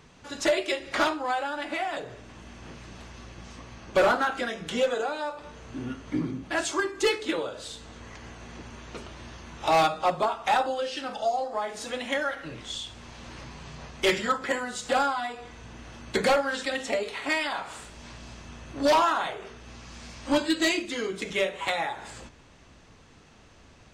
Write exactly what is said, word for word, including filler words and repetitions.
To take it, come right on ahead. But I'm not going to give it up. That's ridiculous. Uh, about abolition of all rights of inheritance. If your parents die, the government is going to take half. Why? What did they do to get half?